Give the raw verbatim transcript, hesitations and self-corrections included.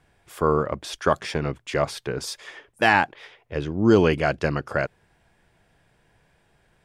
for obstruction of justice. That has really got Democrats